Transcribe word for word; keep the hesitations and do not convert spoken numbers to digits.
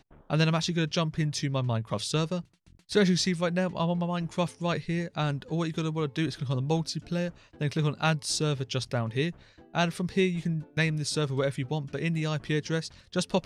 And then I'm actually going to jump into my Minecraft server. So as you see right now, I'm on my Minecraft right here, and all you're going to want to do is click on the multiplayer, then click on add server just down here. And from here you can name this server whatever you want, but in the I P address, just pop